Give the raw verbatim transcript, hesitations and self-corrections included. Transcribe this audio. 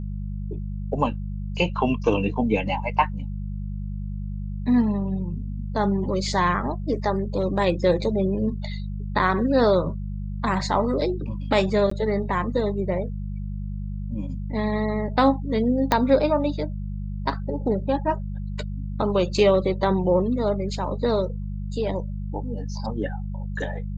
Ủa mà cái khung tường thì khung giờ nào hay tắt nhỉ? Ừm, tầm buổi sáng thì tầm từ bảy giờ cho đến tám giờ, à sáu rưỡi, Ừ. bảy giờ cho đến tám giờ gì đấy. Ừ. À, đâu đến tám rưỡi luôn đi chứ, tắc cũng khủng khiếp lắm. Còn buổi chiều thì tầm bốn giờ đến sáu giờ chiều. bốn giờ sáu giờ, ok.